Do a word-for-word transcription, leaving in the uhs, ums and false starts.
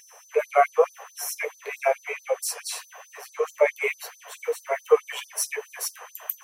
data dot set data array dot such is used by games which use control vision step test.